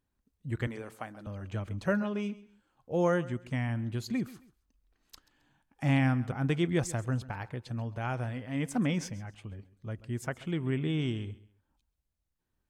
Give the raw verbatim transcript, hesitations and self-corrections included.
You can either find another job internally or you can just leave. And and they give you a severance package and all that. And, and it's amazing, actually. Like, it's actually really